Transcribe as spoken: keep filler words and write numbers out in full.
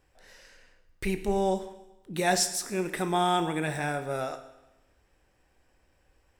people, guests going to come on. We're going to have uh,